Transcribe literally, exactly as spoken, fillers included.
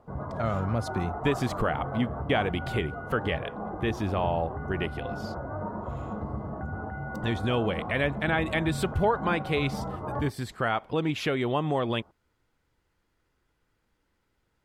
Oh, it must be. This is crap. You gotta be kidding. Forget it. This is all ridiculous. There's no way. And I, and I and to support my case that this is crap, let me show you one more link.